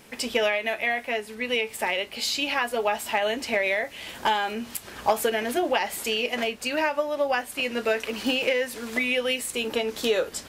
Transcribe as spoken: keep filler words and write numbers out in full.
particular, I know Erica is really excited because she has a West Highland Terrier, um, also known as a Westie, and they do have a little Westie in the book, and he is really stinking cute.